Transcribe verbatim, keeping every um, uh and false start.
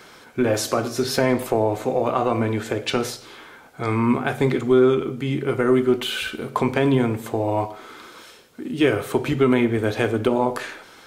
less, but it's the same for, for all other manufacturers. Um, I think it will be a very good companion for, yeah, for people maybe that have a dog.